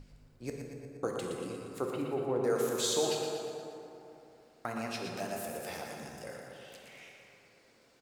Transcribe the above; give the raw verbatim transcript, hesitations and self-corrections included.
You have a duty for people who are there for social, financial benefit of having them there.